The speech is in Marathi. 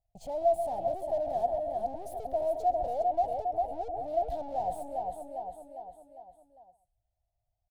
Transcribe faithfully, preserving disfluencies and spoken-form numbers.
ज्याला सादरीकरणात दुरुस्ती करण्याच्या प्रयत्नात तू खूप वेळ थांबलास.